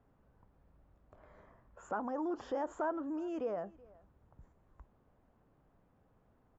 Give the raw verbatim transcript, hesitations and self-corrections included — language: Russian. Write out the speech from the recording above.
самый лучший асан в мире